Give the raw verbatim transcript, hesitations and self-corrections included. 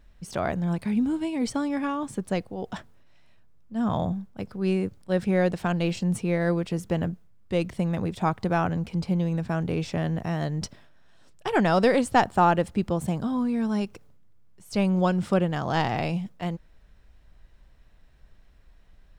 store and they're like, are you moving? Are you selling your house? It's like, well, no, like we live here, the foundation's here, which has been a big thing that we've talked about, and continuing the foundation. And I don't know, there is that thought of people saying, oh, you're like staying one foot in L A. And